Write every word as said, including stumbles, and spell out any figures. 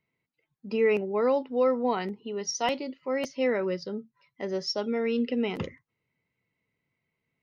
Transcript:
During World War One he was cited for his heroism as a submarine commander.